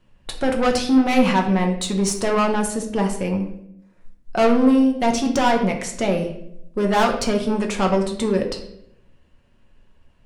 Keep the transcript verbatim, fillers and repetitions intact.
but what he may have meant to bestow on us his blessing, only that he died next day, without taking the trouble to do it.